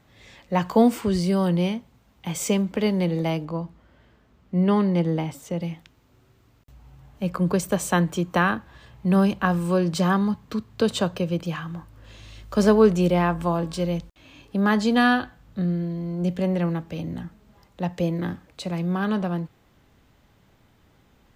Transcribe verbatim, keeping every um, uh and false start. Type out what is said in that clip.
La confusione è sempre nell'ego, non nell'essere. E con questa santità noi avvolgiamo tutto ciò che vediamo. Cosa vuol dire avvolgere? Immagina mh, di prendere una penna. La penna ce l'hai in mano davanti.